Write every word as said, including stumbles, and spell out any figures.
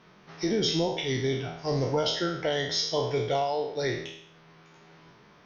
It is located on the western banks of the Dal Lake.